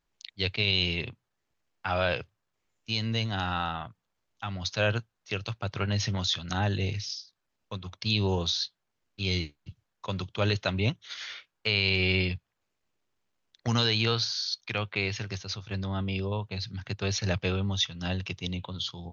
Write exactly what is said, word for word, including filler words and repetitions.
ya que a- tienden a, a mostrar ciertos patrones emocionales, conductivos y eh, conductuales también. Eh, Uno de ellos creo que es el que está sufriendo un amigo, que es más que todo es el apego emocional que tiene con su,